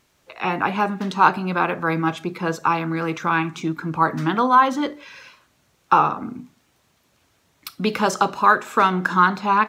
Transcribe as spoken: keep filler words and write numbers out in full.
And I haven't been talking about it very much because I am really trying to compartmentalize it. Um, because apart from contact